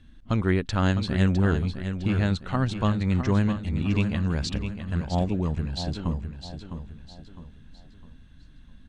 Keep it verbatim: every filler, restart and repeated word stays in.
Hungry at times and weary, he has corresponding enjoyment in eating and resting, and all the wilderness is home.